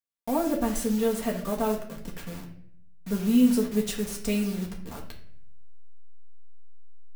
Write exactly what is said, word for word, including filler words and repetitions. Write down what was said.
All the passengers had got out of the train, the wheels of which were stained with blood.